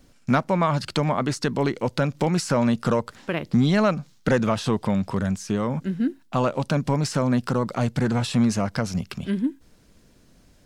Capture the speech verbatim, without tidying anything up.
napomáhať k tomu, aby ste boli o ten pomyselný krok pred. Nie len pred vašou konkurenciou, uh-huh. ale o ten pomyselný krok aj pred vašimi zákazníkmi. Uh-huh.